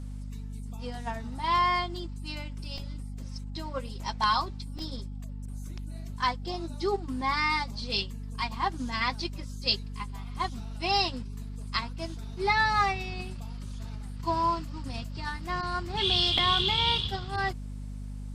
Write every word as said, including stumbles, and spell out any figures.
There are many fairy tale stories about me. I can do magic. I have magic stick and I have wings. I can fly. कौन हूँ मैं, क्या नाम है मेरा, मैं कहाँ